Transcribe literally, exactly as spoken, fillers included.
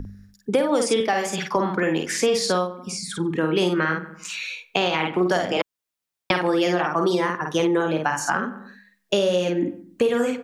Debo decir que a veces compro en exceso, ese es un problema, eh, al punto de que no me pudiendo la comida, a quien no le pasa. Eh, pero después